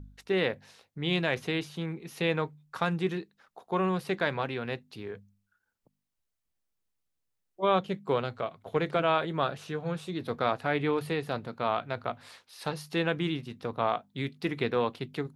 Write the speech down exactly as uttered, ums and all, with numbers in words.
して、見えない精神性の感じる心の世界もあるよねっていう。ここは結構なんか、これから今資本主義とか大量生産とか、なんかサステナビリティとか言ってるけど、結局